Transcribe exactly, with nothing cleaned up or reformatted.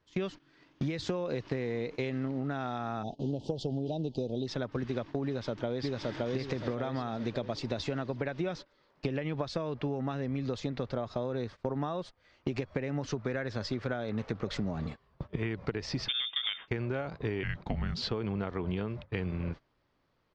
y eso este, en una, un esfuerzo muy grande que realiza las políticas públicas a través, a través de este programa de capacitación a cooperativas, que el año pasado tuvo más de mil doscientos trabajadores formados y que esperemos superar esa cifra en este próximo año. Eh, precisamente la agenda eh, comenzó en una reunión en